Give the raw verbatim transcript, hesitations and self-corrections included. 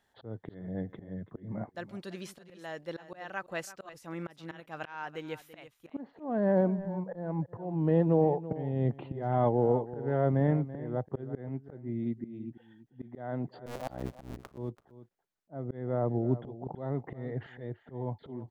Che, che prima. Dal punto di vista del, della guerra, questo possiamo immaginare che avrà degli effetti. Questo è, è un po' meno eh, chiaro, veramente la presenza di, di, di Gantz e Eisenkot aveva avuto qualche effetto sul